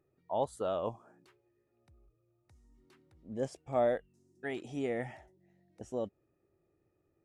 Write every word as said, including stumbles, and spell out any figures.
Also, this part right here, this little